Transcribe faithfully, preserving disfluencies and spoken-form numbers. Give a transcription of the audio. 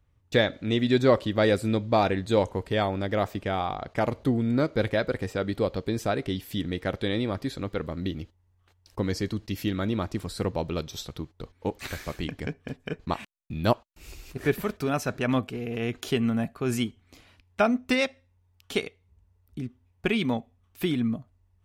Cioè, nei videogiochi vai a snobbare il gioco che ha una grafica cartoon, perché? Perché sei abituato a pensare che i film e i cartoni animati sono per bambini. Come se tutti i film animati fossero Bob l'Aggiustatutto o Peppa Pig. Ma no. E per fortuna sappiamo che, che non è così. Tant'è che il primo film